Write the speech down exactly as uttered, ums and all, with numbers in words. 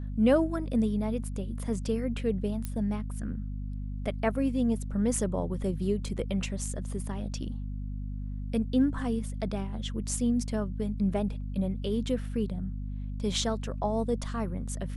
No one in the United States has dared to advance the maxim that everything is permissible with a view to the interests of society, an impious adage which seems to have been invented in an age of freedom to shelter all the tyrants of